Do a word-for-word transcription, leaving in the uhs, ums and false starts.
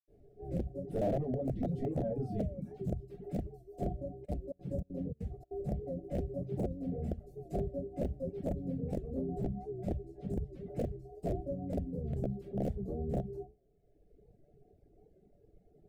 The number one D J magazine.